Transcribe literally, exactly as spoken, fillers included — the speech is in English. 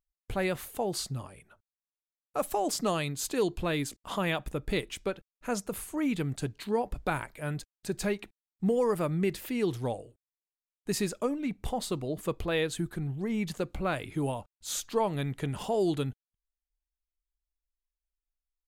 play a false nine. A false nine still plays high up the pitch, but has the freedom to drop back and to take more of a midfield role. This is only possible for players who can read the play, who are strong and can hold and